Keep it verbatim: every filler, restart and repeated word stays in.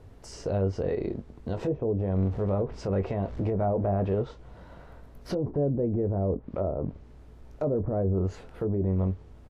as a, an official gym revoked, so they can't give out badges. So instead they give out uh, other prizes for beating them.